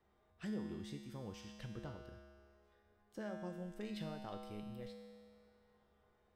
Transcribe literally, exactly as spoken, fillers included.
还有有些地方我是看不到的。再来画风非常的岛田，应该是